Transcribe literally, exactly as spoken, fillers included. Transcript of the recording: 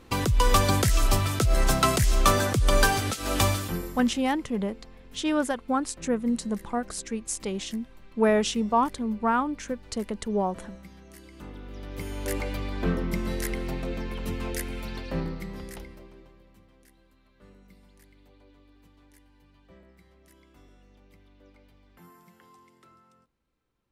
When she entered it, she was at once driven to the Park Street station, where she bought a round-trip ticket to Waltham.